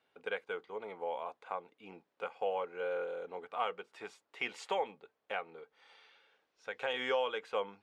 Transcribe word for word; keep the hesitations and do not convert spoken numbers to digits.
direkta utlåningen var att han inte har eh, något arbetstillstånd ännu. Sen kan ju jag liksom